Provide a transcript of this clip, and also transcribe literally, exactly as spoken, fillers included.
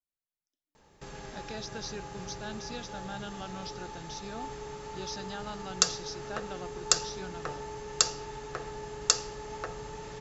Aquestes circumstàncies demanen la nostra atenció i assenyalen la necessitat de la protecció naval.